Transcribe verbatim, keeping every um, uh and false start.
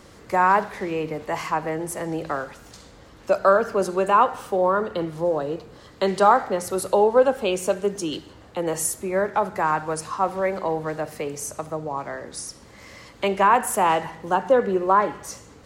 God created the heavens and the earth. The earth was without form and void, and darkness was over the face of the deep, and the Spirit of God was hovering over the face of the waters. And God said, "Let there be light,"